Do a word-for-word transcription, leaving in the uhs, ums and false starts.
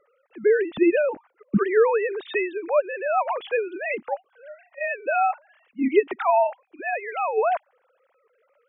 berries, you know, pretty early in the season, wasn't it? I want to say it was in April. And uh, you get the call. Now you're not well.